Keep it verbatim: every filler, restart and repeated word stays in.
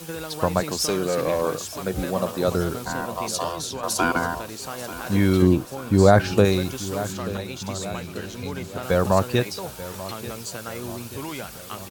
It's from Michael Saylor or maybe one of the other songs. You you actually you actually make money in the bear market.